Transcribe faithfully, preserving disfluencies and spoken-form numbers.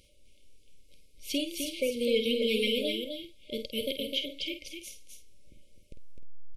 Scenes from the Ramayana and other ancient texts.